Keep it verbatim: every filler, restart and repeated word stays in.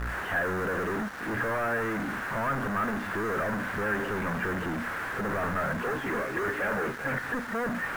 K, whatever it is. If I find the money to do it, I'm very keen on drinking. For the run home. Of course you are. You're a cowboy.